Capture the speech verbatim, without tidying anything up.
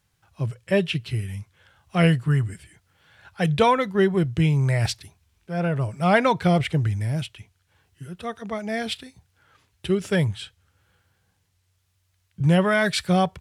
of educating, I agree with you. I don't agree with being nasty. That I don't. Now, I know cops can be nasty. You talk about nasty? Two things. Never ask cop